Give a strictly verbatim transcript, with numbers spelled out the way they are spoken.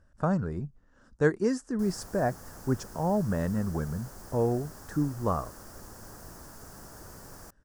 Finally, there is the respect which all men and women owe to love.